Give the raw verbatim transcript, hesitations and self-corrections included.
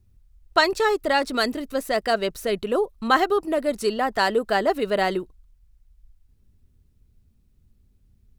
పంచాయత్ రాజ్ మంత్రిత్వ శాఖ వెబ్సైటులో మహబూబ్ నగర్ జిల్లా తాలూకాల వివరాలు.